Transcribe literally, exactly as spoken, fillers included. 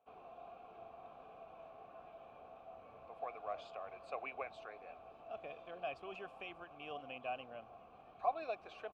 before the rush started, so we went straight in. Okay, very nice. What was your favorite meal in the main dining room? Probably like the shrimp